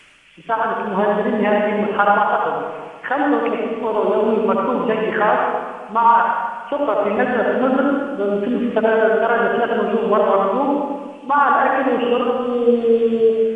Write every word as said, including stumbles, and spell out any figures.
مساعدة المهاجرين لهذه المحاربات. خلوا يصوروا يومي مكتوب جاي خاص مع شرطة في نجدة مصر بمثل درجة ثلاثة نجوم وأربع نجوم مع الأكل والشرب